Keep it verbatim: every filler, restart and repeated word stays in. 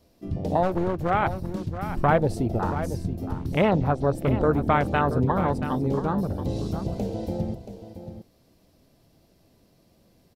All-wheel drive, privacy glass, and has less than thirty-five thousand miles on the odometer.